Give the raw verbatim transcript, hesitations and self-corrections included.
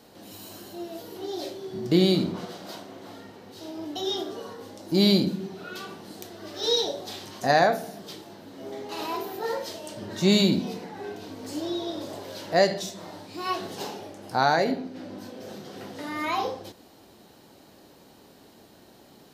D E F G H I